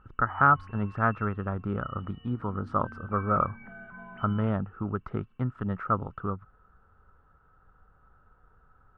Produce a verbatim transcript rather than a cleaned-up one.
perhaps an exaggerated idea of the evil results of a row, a man who would take infinite trouble to avoid.